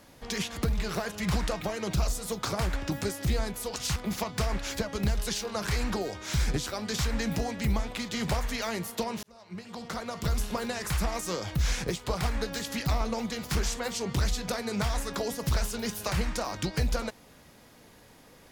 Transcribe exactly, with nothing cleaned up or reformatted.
Ich bin gereift wie guter Wein und hasse so krank. Du bist wie ein Zuchtschritten, verdammt. Wer benennt sich schon nach Ingo? Ich ramm dich in den Boden wie Monkey D. Ruffy eins. Don Flamingo, keiner bremst meine Ekstase. Ich behandle dich wie Arlong, den Fischmensch, und breche deine Nase. Große Fresse, nichts dahinter. Du Internet